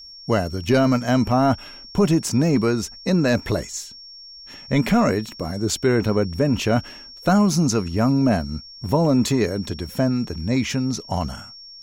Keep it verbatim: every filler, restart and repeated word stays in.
where the German Empire put its neighbours in their place. Encouraged by the spirit of adventure, thousands of young men volunteered to defend the nation's honour.